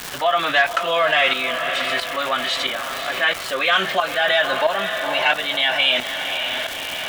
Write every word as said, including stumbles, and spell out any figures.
the bottom of our chlorinator unit, which is this blue one just here. Okay, so we unplug that out of the bottom and we have it in our hand.